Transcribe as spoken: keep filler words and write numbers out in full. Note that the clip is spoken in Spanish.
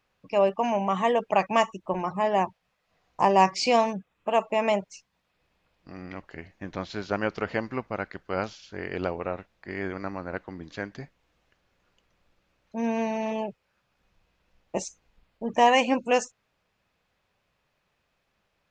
que voy como más a lo pragmático, más a la, a la acción propiamente. Mm, ok, entonces dame otro ejemplo para que puedas eh, elaborar que de una manera convincente. Mm, es, dar ejemplos